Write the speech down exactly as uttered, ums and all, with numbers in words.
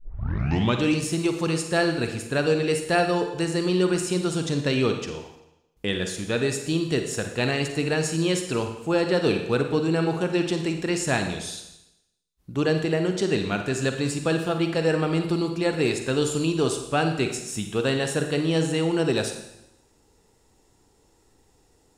Un mayor incendio forestal registrado en el estado desde mil novecientos ochenta y ocho. En la ciudad de Stinted, cercana a este gran siniestro, fue hallado el cuerpo de una mujer de ochenta y tres años. Durante la noche del martes, la principal fábrica de armamento nuclear de Estados Unidos, Pantex, situada en las cercanías de una de las